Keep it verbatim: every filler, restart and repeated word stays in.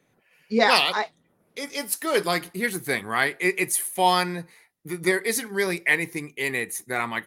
Yeah, no, I, it, it's good. Like, here's the thing, right? It, it's fun. There isn't really anything in it that I'm like,